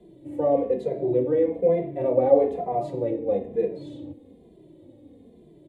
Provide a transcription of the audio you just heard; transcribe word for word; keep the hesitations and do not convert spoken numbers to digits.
from its equilibrium point and allow it to oscillate like this.